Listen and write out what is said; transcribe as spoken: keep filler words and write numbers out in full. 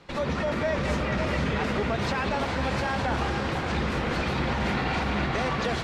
At kumatsada ng kumatsada.